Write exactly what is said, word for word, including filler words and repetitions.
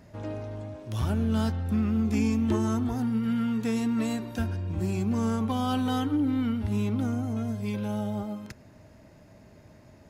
බලත් බිම මන්දෙනෙත බිම බලන් හිනහිලා